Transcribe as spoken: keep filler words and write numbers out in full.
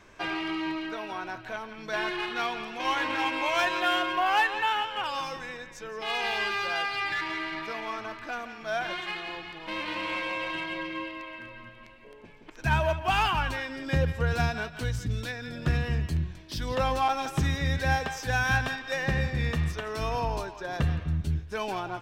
Don't wanna come back no more, no more, no more, no more. It's a road that don't wanna come back no more. Said I was born in April and a christened in May. Sure I wanna see that shiny day. It's a road that don't wanna